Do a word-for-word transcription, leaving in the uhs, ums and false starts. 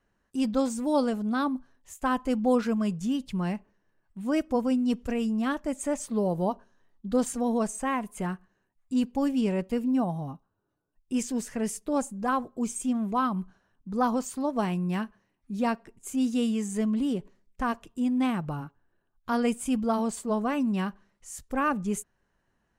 і дозволив нам стати Божими дітьми, ви повинні прийняти це слово до свого серця і повірити в нього. Ісус Христос дав усім вам благословення як цієї землі, так і неба. Але ці благословення справді